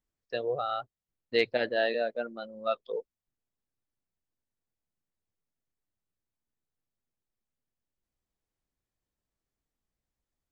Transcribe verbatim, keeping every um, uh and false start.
वो हाँ, देखा जाएगा अगर मन हुआ तो।